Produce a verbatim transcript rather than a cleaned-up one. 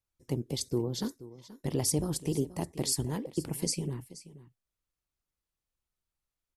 tempestuosa per la seva hostilitat personal i professional.